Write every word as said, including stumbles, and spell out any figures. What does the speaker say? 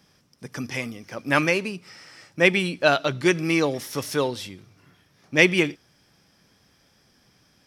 The companion cup. Now maybe, maybe uh, a good meal fulfills you. Maybe a